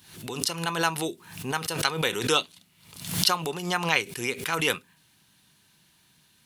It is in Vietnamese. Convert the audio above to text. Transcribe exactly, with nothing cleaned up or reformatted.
bốn trăm năm mươi lăm vụ, năm trăm tám mươi bảy đối tượng. Trong bốn mươi lăm ngày thực hiện cao điểm